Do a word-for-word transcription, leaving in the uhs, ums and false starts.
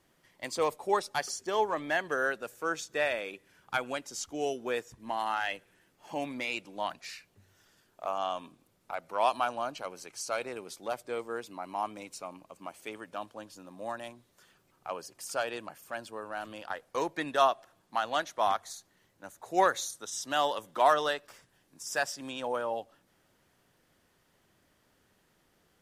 And so, of course, I still remember the first day I went to school with my homemade lunch. Um, I brought my lunch. I was excited. It was leftovers, and my mom made some of my favorite dumplings in the morning. I was excited. My friends were around me. I opened up my lunchbox, and of course, the smell of garlic and sesame oil